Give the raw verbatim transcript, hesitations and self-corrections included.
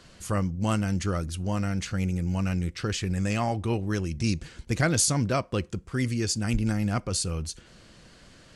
from one on drugs, one on training, and one on nutrition, and they all go really deep. They kind of summed up like the previous ninety-nine episodes